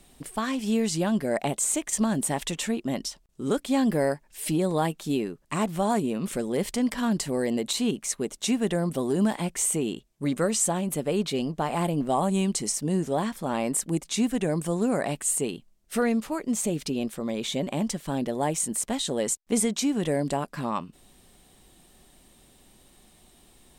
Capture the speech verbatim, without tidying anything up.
Five years younger at six months after treatment. Look younger, feel like you. Add volume for lift and contour in the cheeks with Juvederm Voluma X C. Reverse signs of aging by adding volume to smooth laugh lines with Juvederm Volure X C. For important safety information and to find a licensed specialist, visit Juvederm dot com.